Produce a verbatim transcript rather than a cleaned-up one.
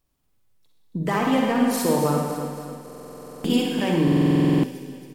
Дарья Донцова. И храни.